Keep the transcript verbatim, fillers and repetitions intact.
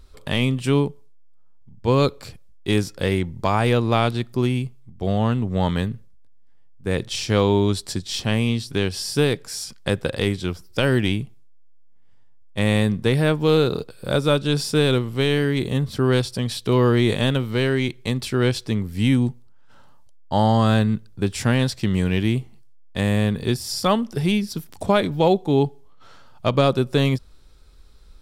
Angel, Book is a biologically born woman that chose to change their sex at the age of thirty. And they have a, as I just said, a very interesting story and a very interesting view on the trans community. And it's some, he's quite vocal about the things